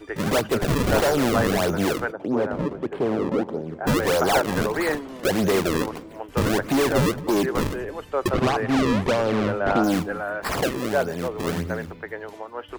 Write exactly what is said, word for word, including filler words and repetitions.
hacerlo bien, tenemos un montón de actividades deportivas, hemos tratado de, de, la, de las actividades, ¿no? De un ayuntamiento pequeño como el nuestro,